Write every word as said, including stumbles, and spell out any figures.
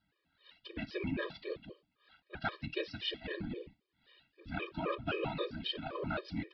כי בעצם נפתי אותו, לקחתי כסף שאין לי, ועל כל הבלון הזה של ההון העצמית